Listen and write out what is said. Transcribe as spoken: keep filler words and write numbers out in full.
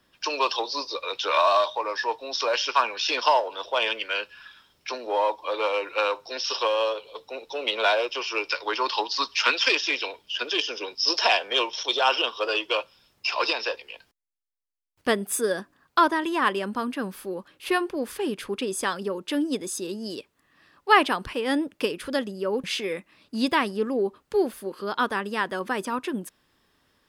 中国投资者者或者说公司来释放一种信号，我们欢迎你们中国呃呃公司和公公民来就是在维州投资，纯粹是一种纯粹是一种姿态，没有附加任何的一个条件在里面。本次澳大利亚联邦政府宣布废除这项有争议的协议，外长佩恩给出的理由是“一带一路”不符合澳大利亚的外交政策。